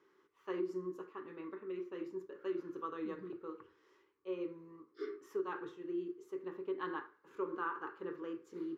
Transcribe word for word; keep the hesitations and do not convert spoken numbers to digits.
thousands, I can't remember how many thousands, but thousands of other young mm-hmm. people. Um, so that was really significant, and that, from that, that kind of led to me